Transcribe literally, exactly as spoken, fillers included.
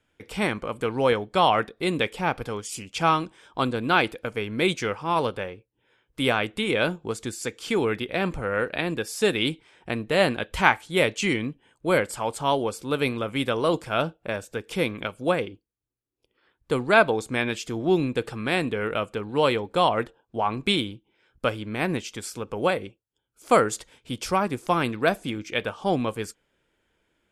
the camp of the royal guard in the capital Xuchang on the night of a major holiday. The idea was to secure the emperor and the city, and then attack Yejun, where Cao Cao was living la vida loca as the king of Wei. The rebels managed to wound the commander of the royal guard, Wang Bi, but he managed to slip away. First, he tried to find refuge at the home of his